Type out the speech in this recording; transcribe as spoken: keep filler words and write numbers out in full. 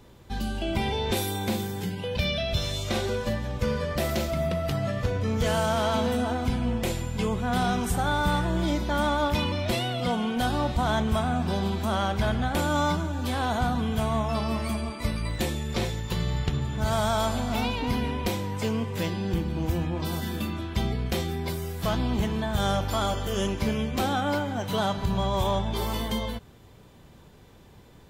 ยามอยู่ห่างสายตาลมหนาวผ่านมาห่มผ้าหนาหนายามนอนหากจึงเป็นห่วงฝันเห็นหน้าป้าตื่นขึ้นมากลับมอง